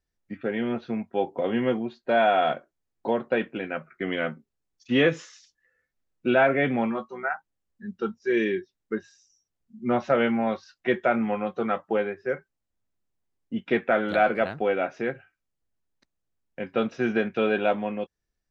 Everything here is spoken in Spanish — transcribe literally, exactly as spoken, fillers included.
Diferimos un poco. A mí me gusta corta y plena, porque mira, si es larga y monótona, entonces, pues no sabemos qué tan monótona puede ser y qué tan Claro, larga claro. pueda ser. Entonces, dentro de la monotonía,